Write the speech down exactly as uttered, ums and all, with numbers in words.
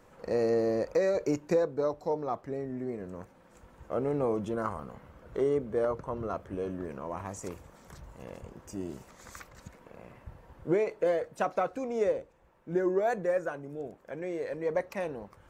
eh e te Belcom la plein lune no ono no ogina ho no e Belcom la plein lune no wa ha say eh ti we eh chapter two ni e le road des animaux eno eno e be kan no